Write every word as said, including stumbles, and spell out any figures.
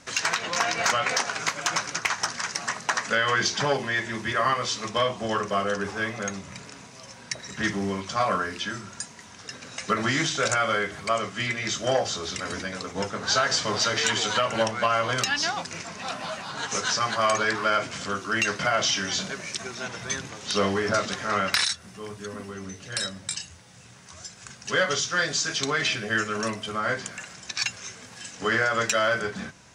But they always told me if you'll be honest and above board about everything, then the people will tolerate you. But we used to have a lot of Viennese waltzes and everything in the book, and the saxophone section used to double on violins. I know. But somehow they left for greener pastures, so we have to kind of go the only way we can. We have a strange situation here in the room tonight. We have a guy that